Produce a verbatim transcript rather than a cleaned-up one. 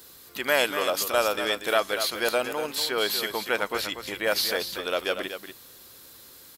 Timello, la strada diventerà verso via D'Annunzio e si completa così il riassetto della viabilità.